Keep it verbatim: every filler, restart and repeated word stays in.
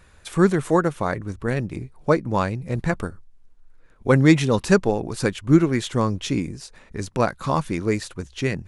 further fortified with brandy, white wine, and pepper. One regional tipple with such brutally strong cheese is black coffee laced with gin.